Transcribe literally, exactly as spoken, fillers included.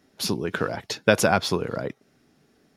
absolutely correct. That's absolutely right.